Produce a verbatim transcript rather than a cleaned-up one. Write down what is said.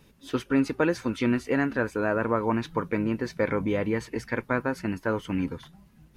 Sus principales funciones eran trasladar vagones por pendientes ferroviarias escarpadas en Estados Unidos.